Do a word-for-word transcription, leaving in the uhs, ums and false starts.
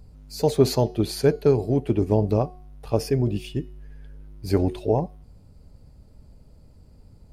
cent soixante-sept route de Vendat, tracé modifié, zéro trois